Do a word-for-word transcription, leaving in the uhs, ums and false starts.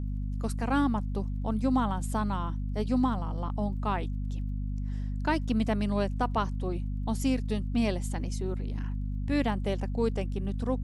koska Raamattu on Jumalan sanaa ja Jumalalla on kaikki. Kaikki, mitä minulle tapahtui, on siirtynyt mielessäni syrjään. Pyydän teiltä kuitenkin nyt